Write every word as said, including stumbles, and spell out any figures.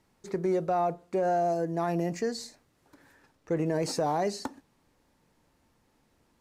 to be about uh, nine inches. Pretty nice size.